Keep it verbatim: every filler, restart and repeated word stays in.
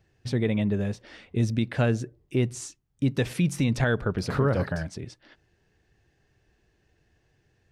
are getting into this is because it's it defeats the entire purpose of Correct. cryptocurrencies.